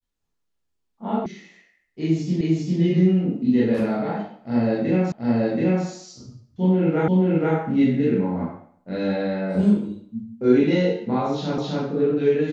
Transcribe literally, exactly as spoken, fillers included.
Abi eski eskilerin ile beraber e, biraz e, biraz stoner rock, stoner rock diyebilirim ama e, Hmm. öyle bazı şarkı şarkılarında öyle